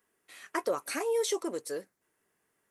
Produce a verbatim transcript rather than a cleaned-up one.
あとは観葉植物。